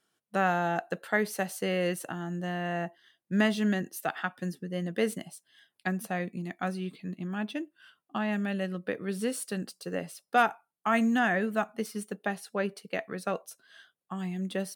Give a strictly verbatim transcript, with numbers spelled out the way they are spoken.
the the processes and the measurements that happens within a business. And so, you know, as you can imagine, I am a little bit resistant to this, but I know that this is the best way to get results. I am just